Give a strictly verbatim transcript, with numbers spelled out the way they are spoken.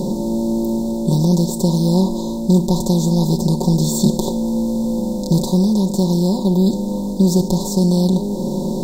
Le monde extérieur, nous le partageons avec nos condisciples. Notre monde intérieur, lui, nous est personnel.